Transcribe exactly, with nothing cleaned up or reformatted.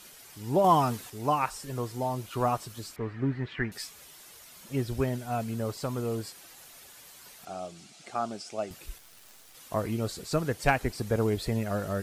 long loss in those long droughts of just those losing streaks is when, um, you know, some of those um, comments like, or, you know, some of the tactics, a better way of saying it, are, are